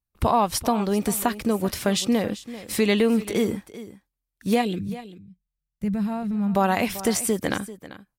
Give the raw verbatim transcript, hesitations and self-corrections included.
På avstånd och inte sagt något förrän nu. Fyller lugnt i. Hjälm. Det behöver man bara efter sidorna.